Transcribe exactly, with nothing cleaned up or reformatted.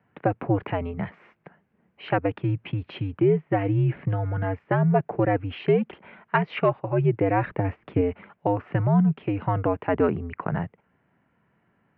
و پرطنین است. شبکه پیچیده، ظریف، نامنظم و کروی شکل از شاخه‌های درخت است که آسمان و کیهان را تداعی می‌کند.